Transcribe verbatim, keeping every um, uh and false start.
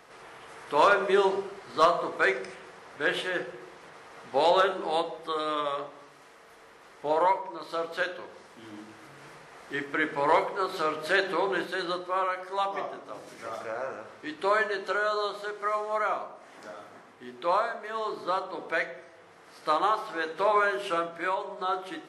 Той Емил Затопек беше болен от а, порок на сърцето. И при порок на сърцето не се затваря клапите там. И той не трябва да се преуморява. И той Емил Затопек стана световен шампион на